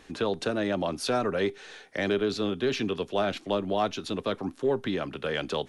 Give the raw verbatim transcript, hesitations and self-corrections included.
until ten a m on Saturday, and it is in addition to the flash flood watch. It's in effect from four p m today until